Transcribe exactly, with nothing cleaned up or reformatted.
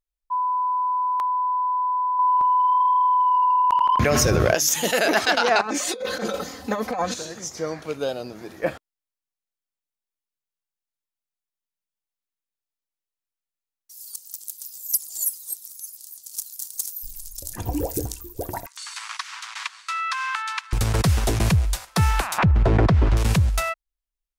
Don't say the rest. Yeah. No context. Don't put that on the video.